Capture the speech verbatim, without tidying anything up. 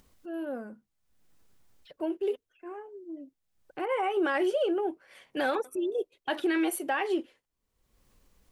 Ah, que complicado. É, imagino. Não, sim, aqui na minha cidade.